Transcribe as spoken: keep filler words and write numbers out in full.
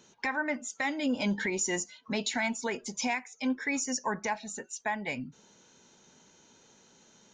Government spending increases may translate to tax increases or deficit spending.